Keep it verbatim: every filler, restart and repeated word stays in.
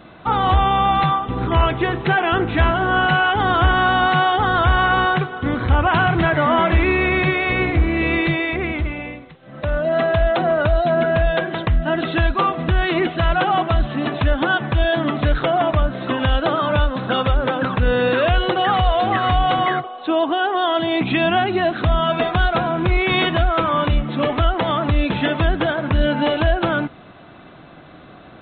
خاک سرم کرد خبر نداری هر چه گفته ای سراب است چه حق انتخاب است که ندارم خبر از دل دار تو همانی که رگ خواب مرا میدانی تو همانی که به درد دل من